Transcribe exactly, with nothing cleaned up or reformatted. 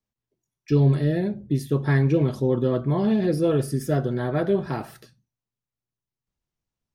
جمعه بیست و پنجم خرداد ماه هزار و سیصد و نود و هفت